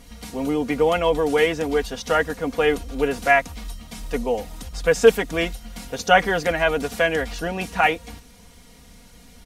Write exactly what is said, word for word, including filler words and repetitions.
when we will be going over ways in which a striker can play with his back to goal. Specifically, the striker is going to have a defender extremely tight